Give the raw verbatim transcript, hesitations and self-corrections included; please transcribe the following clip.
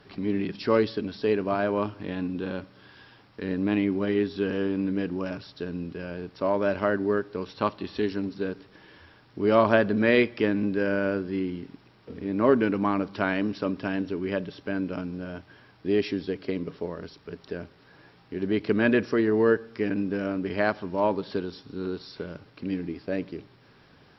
community of choice in the state of Iowa and uh, in many ways uh, in the Midwest. And uh, it's all that hard work, those tough decisions that we all had to make, and uh, the inordinate amount of time sometimes that we had to spend on uh, the issues that came before us. But uh, you're to be commended for your work, and uh, on behalf of all the citizens of this uh, community, thank you.